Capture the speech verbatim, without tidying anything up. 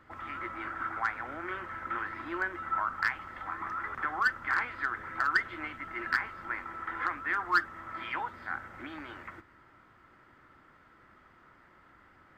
Located in Wyoming, New Zealand, or Iceland. The word geyser originated in Iceland from their word gyosa, meaning